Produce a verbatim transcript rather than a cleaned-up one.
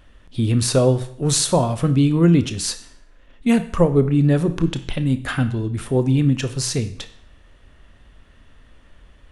He himself was far from being religious. He had probably never put a penny candle before the image of a saint.